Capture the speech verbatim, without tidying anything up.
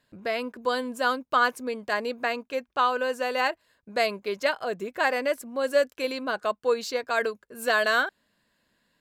Bank बंद जावन पांच मिनटांनी बँकेत पावलों जाल्यार बँकेच्या अधिकाऱ्यानच मजत केली म्हाका पयशे काडूंक, जाणा.